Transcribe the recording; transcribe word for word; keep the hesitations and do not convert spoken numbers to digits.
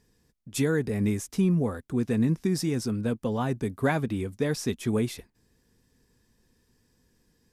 Jared and his team worked with an enthusiasm that belied the gravity of their situation.